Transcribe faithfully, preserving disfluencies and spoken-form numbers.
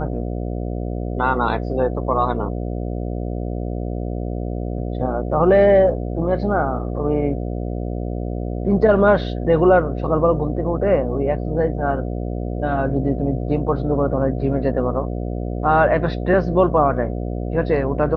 না না, এক্সারসাইজ তো করা হয় না। আচ্ছা, তাহলে তুমি আছে না, ওই তিন চার মাস রেগুলার সকালবেলা ঘুম থেকে উঠে ওই এক্সারসাইজ আর আহ, যদি তুমি জিম পছন্দ করো তাহলে জিমে যেতে পারো। আর একটা স্ট্রেস বল পাওয়া যায়, ঠিক আছে, ওটা